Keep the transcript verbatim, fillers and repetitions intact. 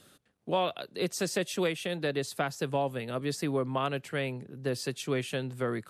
Well, it's a situation that is fast evolving. Obviously, we're monitoring the situation very